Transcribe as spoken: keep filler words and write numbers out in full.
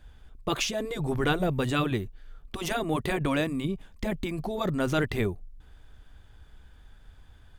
पक्ष्यांनी घुबडाला बजावले, तुझ्या मोठ्या डोळ्यांनी त्या टिंकूवर नजर ठेव.